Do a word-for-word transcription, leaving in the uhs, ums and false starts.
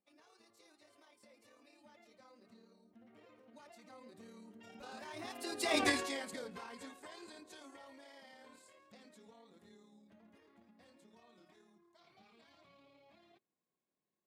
I know that you just might say to me what you gonna do, what you gonna do, but I have to take this chance. Goodbye to friends and to romance, and to all of you.